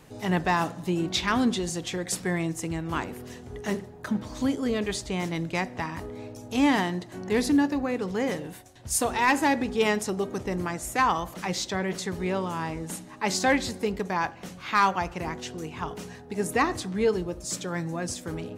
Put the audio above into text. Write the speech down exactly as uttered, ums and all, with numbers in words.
and about the challenges that you're experiencing in life. And completely understand and get that. And there's another way to live. So as I began to look within myself, I started to realize, I started to think about how I could actually help, because that's really what the stirring was for me.